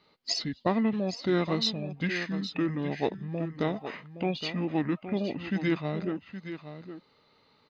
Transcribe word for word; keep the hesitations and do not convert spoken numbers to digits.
Ces parlementaires sont déchus de leur mandat tant sur le plan fédéral.